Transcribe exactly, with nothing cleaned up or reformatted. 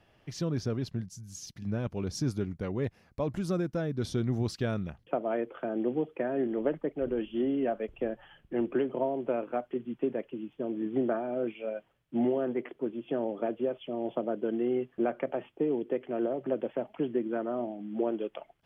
Section des services multidisciplinaires pour le C I S de l'Outaouais parle plus en détail de ce nouveau scan. Ça va être un nouveau scan, une nouvelle technologie avec une plus grande rapidité d'acquisition des images, moins d'exposition aux radiations. Ça va donner la capacité aux technologues là, de faire plus d'examens en moins de temps.